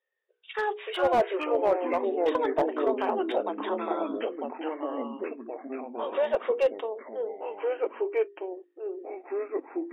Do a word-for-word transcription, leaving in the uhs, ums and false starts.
차 부셔가지고 막 훔쳐갔다는 그런 사람도 많잖아. 그래서 그게 또, 응, 그래서 그게 또, 응, 그래서 그게